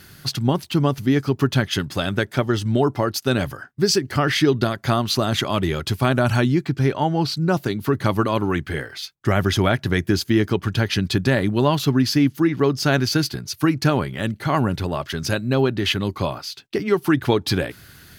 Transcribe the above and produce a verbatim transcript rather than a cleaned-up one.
Month-to-month vehicle protection plan that covers more parts than ever. Visit carshield.com slash audio to find out how you could pay almost nothing for covered auto repairs. Drivers who activate this vehicle protection today will also receive free roadside assistance, free towing, and car rental options at no additional cost. Get your free quote today.